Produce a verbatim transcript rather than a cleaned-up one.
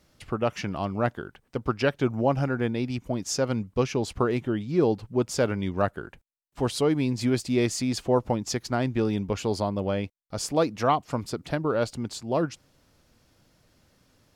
production on record. The projected one hundred eighty point seven bushels per acre yield would set a new record. For soybeans, U S D A sees four point six nine billion bushels on the way, a slight drop from September estimates largely